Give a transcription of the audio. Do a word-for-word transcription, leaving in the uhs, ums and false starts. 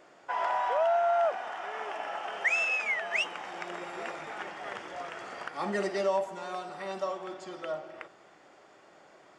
I'm going to get off now and hand over to the